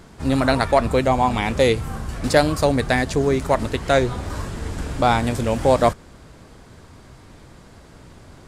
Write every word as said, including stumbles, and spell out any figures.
nhưng mà đang thả con coi đo mong mà anh tê chẳng sau người ta chui quạt một tích tư bà nhưng sự nộp cô đó